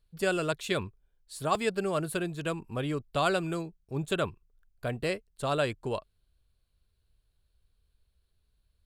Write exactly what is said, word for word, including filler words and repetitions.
నృత్యాల లక్ష్యం శ్రావ్యతను అనుసరించడం మరియు తాళంను ఉంచడం కంటే చాలా ఎక్కువ.